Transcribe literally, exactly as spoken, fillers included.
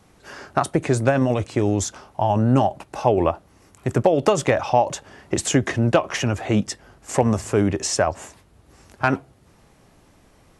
That's because their molecules are not polar. If the bowl does get hot, it's through conduction of heat from the food itself. And